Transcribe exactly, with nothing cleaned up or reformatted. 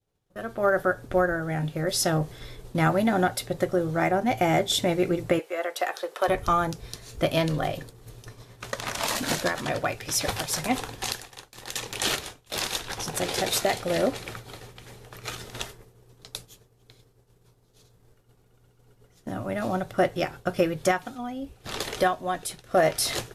Got a border border around here, so now we know not to put the glue right on the edge. Maybe it would be better to actually put it on the inlay. Let me grab my white piece here for a second. Since I touched that glue. No, we don't want to put, yeah, okay, we definitely don't want to put